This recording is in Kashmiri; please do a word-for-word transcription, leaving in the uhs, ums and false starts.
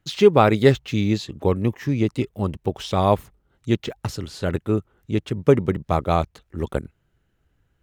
سُہ چھِ واریاہ چیٖز گۄڈٕنیُک چھُ ییٚتہِ اوٚنٛد پوٚک صاف ییٚتہِ چھِ اَصٕل سڑکہٕ ییٚتہِ چھِ بٔڑۍ بٔڑۍ باغات لُکن